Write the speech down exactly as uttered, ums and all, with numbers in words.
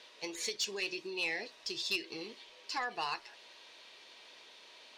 and situated near to Houghton, Tarbock.